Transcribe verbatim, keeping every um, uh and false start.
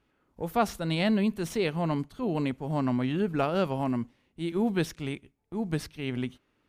Och fastän ni ännu inte ser honom tror ni på honom och jublar över honom i obeskri- obeskrivlig